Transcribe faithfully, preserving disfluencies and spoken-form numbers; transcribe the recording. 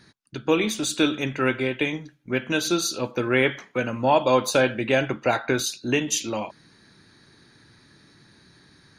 The police were still interrogating witnesses of the rape when a mob outside began to practice lynch law.